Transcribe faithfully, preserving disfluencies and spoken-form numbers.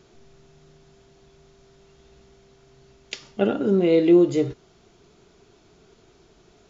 Разные люди.